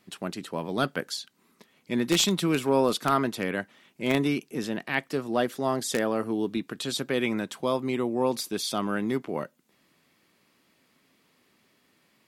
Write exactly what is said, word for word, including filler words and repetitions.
twenty twelve Olympics. In addition to his role as commentator, Andy is an active, lifelong sailor who will be participating in the twelve-meter Worlds this summer in Newport.